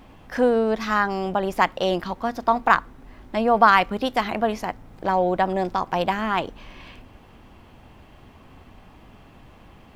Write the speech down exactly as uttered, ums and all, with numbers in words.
คือทางบริษัทเองเขาก็จะต้องปรับนโยบายเพื่อที่จะให้บริษัทเราดำเนินต่อไปได้